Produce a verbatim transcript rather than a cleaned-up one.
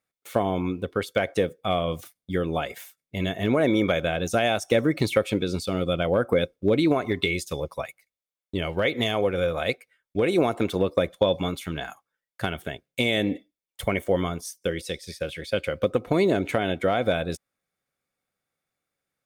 from the perspective of your life. And, and what I mean by that is I ask every construction business owner that I work with, what do you want your days to look like? You know, right now, what are they like? What do you want them to look like twelve months from now, kind of thing? And twenty-four months, thirty-six, et cetera, et cetera. But the point I'm trying to drive at is